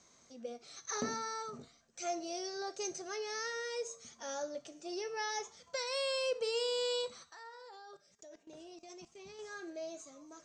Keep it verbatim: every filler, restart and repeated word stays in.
baby. Oh, can you look into my eyes? I'll look into your eyes, baby. Oh, don't need anything on me, so much.